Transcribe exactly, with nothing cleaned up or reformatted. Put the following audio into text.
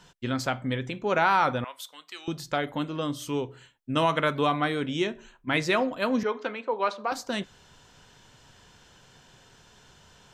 de lançar a primeira temporada, novos conteúdos e tal, e quando lançou não agradou a maioria, mas é um, é um jogo também que eu gosto bastante.